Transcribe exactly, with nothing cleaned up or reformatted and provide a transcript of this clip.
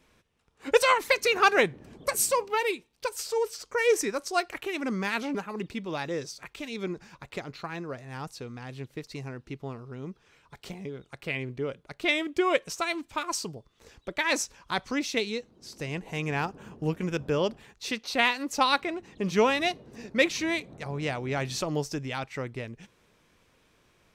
It's over fifteen hundred! That's so many! That's so it's crazy. That's like, I can't even imagine how many people that is. I can't even, I can't, I'm trying right now to imagine fifteen hundred people in a room. I can't even, I can't even do it. I can't even do it. It's not even possible. But guys, I appreciate you staying, hanging out, looking at the build, chit-chatting, talking, enjoying it. Make sure, you, oh yeah, we, I just almost did the outro again.